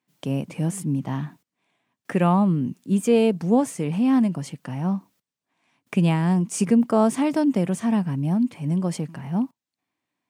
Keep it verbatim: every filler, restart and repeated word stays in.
게 되었습니다. 그럼 이제 무엇을 해야 하는 것일까요? 그냥 지금껏 살던 대로 살아가면 되는 것일까요?